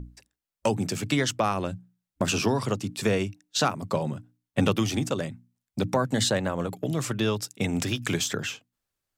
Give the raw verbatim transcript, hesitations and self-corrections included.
Ook niet de verkeerspalen, maar ze zorgen dat die twee samenkomen. En dat doen ze niet alleen. De partners zijn namelijk onderverdeeld in drie clusters.